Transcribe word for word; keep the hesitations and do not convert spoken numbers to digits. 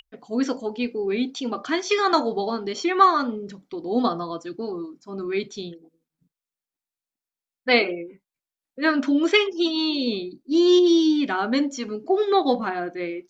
거기서 거기고 웨이팅 막 한 시간 하고 먹었는데 실망한 적도 너무 많아가지고 저는 웨이팅. 네. 왜냐면 동생이 이 라멘집은 꼭 먹어봐야 돼.